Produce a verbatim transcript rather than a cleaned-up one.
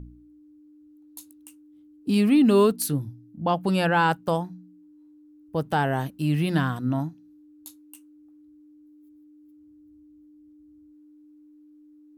Iri na otu gbakwunyere atọ pụtara iri na anọ.